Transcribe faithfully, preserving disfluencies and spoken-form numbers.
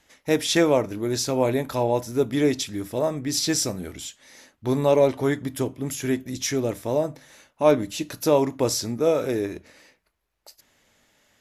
Hep şey vardır, böyle sabahleyin kahvaltıda bira içiliyor falan, biz şey sanıyoruz. Bunlar alkolik bir toplum, sürekli içiyorlar falan. Halbuki kıta Avrupa'sında e,